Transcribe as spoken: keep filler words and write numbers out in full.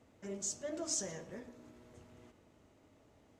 spindle sander.